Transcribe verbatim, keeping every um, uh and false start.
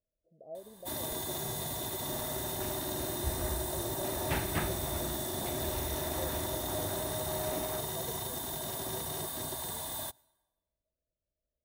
I already know.